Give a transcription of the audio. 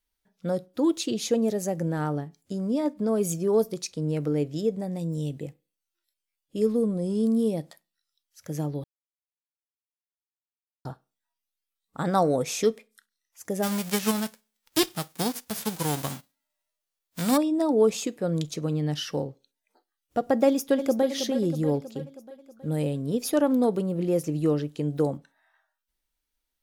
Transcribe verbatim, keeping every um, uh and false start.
Но тучи еще не разогнала, и ни одной звездочки не было видно на небе. «И луны нет», — сказал он. «А на ощупь», — сказал медвежонок и пополз по сугробам. Но и на ощупь он ничего не нашел. Попадались только большие елки, но и они все равно бы не влезли в ежикин дом.